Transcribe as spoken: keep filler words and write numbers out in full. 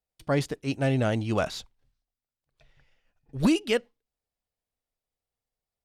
It's priced at eight ninety-nine U S. We get